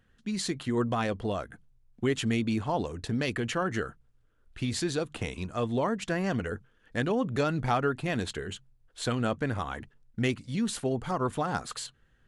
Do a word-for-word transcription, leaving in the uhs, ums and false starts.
be secured by a plug, which may be hollowed to make a charger. Pieces of cane of large diameter and old gunpowder canisters, sewn up in hide, make useful powder flasks.